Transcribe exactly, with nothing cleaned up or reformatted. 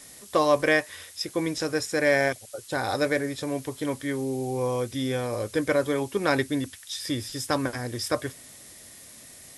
Ottobre si comincia ad essere, cioè ad avere diciamo un pochino più uh, di uh, temperature autunnali, quindi p- sì, si sta meglio, si sta più